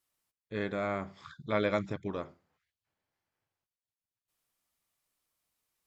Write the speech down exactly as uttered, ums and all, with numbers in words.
Era la elegancia pura.